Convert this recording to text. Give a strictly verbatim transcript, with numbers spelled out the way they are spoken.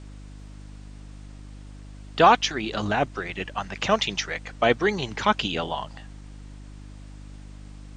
Daughtry elaborated on the counting trick by bringing Cocky along.